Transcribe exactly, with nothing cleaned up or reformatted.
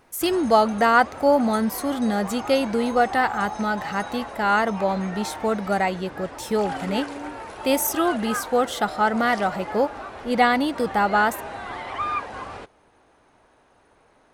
पश्चिम बगदादको मन्सुर नजिकै दुईवटा आत्मघाती कार बम विस्फोट गराइएको थियो भने तेस्रो विस्फोट सहरमा रहेको इरानी दूतावास